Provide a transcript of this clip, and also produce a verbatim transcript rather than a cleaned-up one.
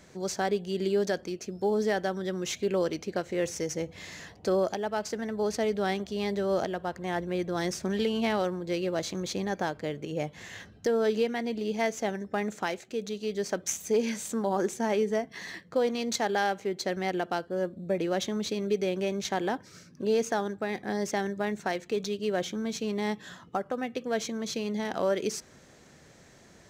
वो सारी गीली हो जाती थी, बहुत ज़्यादा मुझे मुश्किल हो रही थी काफ़ी अरसे से। तो अल्लाह पाक से मैंने बहुत सारी दुआएं की हैं, जो अल्लाह पाक ने आज मेरी दुआएं सुन ली हैं और मुझे ये वॉशिंग मशीन अता कर दी है। तो ये मैंने ली है सेवन पॉइंट फाइव केजी की, जो सबसे स्मॉल साइज़ है। कोई नहीं, इंशाल्लाह फ्यूचर में अल्लाह पाक बड़ी वॉशिंग मशीन भी देंगे इंशाल्लाह। ये seven point seven point five KG की वॉशिंग मशीन है, ऑटोमेटिक वॉशिंग मशीन है और इस